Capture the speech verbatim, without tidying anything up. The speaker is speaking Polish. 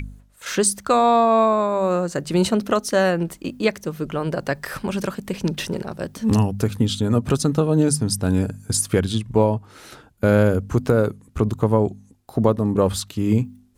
wszystko za dziewięćdziesiąt procent? I jak to wygląda tak, może trochę technicznie nawet? No, technicznie. No, procentowo nie jestem w stanie stwierdzić, bo e, płytę produkował Kuba Dąbrowski,